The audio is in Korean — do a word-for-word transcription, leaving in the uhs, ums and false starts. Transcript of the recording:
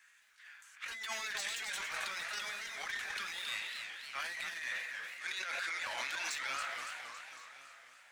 한 영혼을 집중해서 봤더니 한 영혼이 머리 보더니 나에게 은이나 금이 없는지가